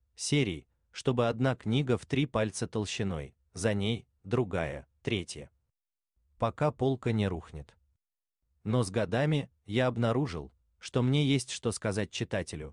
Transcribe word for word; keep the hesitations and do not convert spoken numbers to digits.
серий, чтобы одна книга в три пальца толщиной, за ней другая, третья. Пока полка не рухнет. Но с годами я обнаружил, что мне есть что сказать читателю,